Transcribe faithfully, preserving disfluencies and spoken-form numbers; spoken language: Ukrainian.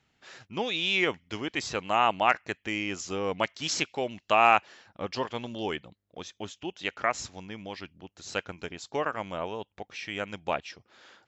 Ну і дивитися на маркети з Макісіком та е, Джорданом Ллойдом. Ось ось тут якраз вони можуть бути секондарі скорерами, але от поки що я не бачу